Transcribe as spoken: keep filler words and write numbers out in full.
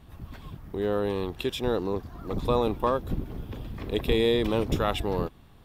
We are in Kitchener at McClellan Park, aka Mount Trashmore.